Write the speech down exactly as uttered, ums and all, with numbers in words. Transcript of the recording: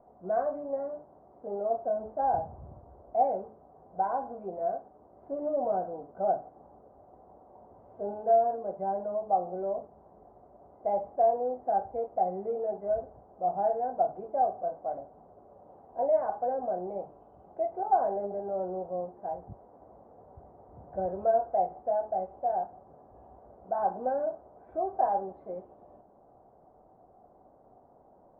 माँ विना सुनो संसार, एम बाग विना सुનું મારું ઘર. સુંદર મજાનો બંગલો, બેસતાની સાથે પહેલી નજર બહારના બગીચા ઉપર પડે અને આપણા મનને કેટલો આનંદનો અનુભવ થાય. ઘરમાં પહેરતા પહેરતા બાગમાં શું સારું છે?